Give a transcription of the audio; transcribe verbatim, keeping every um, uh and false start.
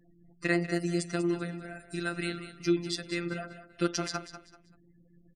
Trenta dies té el novembre i l'abril, juny i setembre, tots els sants.